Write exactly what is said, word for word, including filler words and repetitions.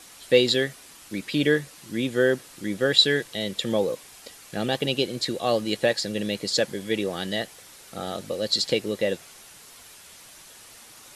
phaser, repeater, reverb, reverser, and tremolo. Now I'm not going to get into all of the effects. I'm going to make a separate video on that. Uh, but let's just take a look at it.